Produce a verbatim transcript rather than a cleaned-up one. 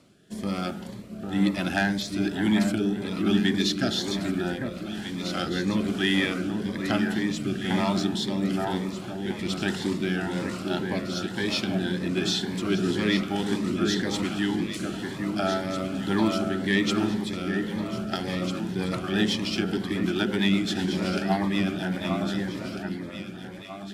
Uh, the enhanced uh, UNIFIL will be discussed, and, uh, uh, where notably uh, countries will pronounce themselves uh, with respect to their uh, participation uh, in this. So it was very important to discuss with you uh, the rules of engagement, uh, uh, the relationship between the Lebanese and the army and, and, and